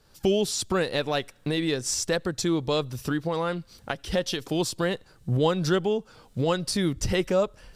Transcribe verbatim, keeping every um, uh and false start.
full sprint at like maybe a step or two above the three-point line. I catch it full sprint, one dribble, one, two, take up,